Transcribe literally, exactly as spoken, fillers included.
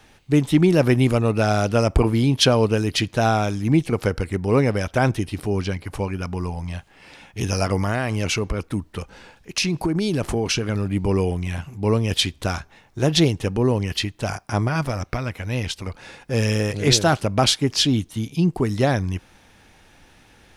ventimila venivano da, dalla provincia o dalle città limitrofe, perché Bologna aveva tanti tifosi anche fuori da Bologna e dalla Romagna soprattutto. cinquemila forse erano di Bologna, Bologna città. La gente a Bologna città amava la pallacanestro, eh, è, è stata Basket City in quegli anni.